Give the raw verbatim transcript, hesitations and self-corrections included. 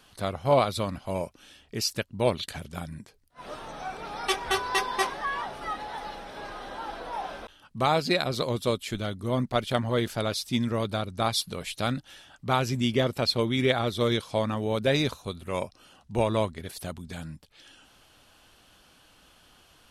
ترها از آنها استقبال کردند. بعضی از آزاد شدگان پرچم‌های فلسطین را در دست داشتند، بعضی دیگر تصاویر اعضای خانواده خود را بالا گرفته بودند.